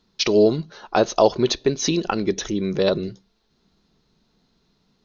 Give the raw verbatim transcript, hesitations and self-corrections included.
Strom als auch mit Benzin angetrieben werden.